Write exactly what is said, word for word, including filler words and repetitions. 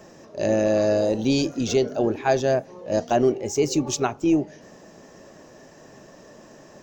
آه لإيجاد أول حاجة آه قانون أساسي وباش نعطيه